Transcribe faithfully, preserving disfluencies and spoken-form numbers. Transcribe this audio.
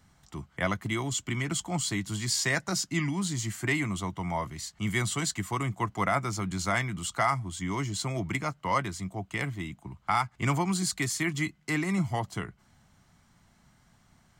Ela criou os primeiros conceitos de setas e luzes de freio nos automóveis, invenções que foram incorporadas ao design dos carros e hoje são obrigatórias em qualquer veículo. Ah, e não vamos esquecer de Elaine Hotter,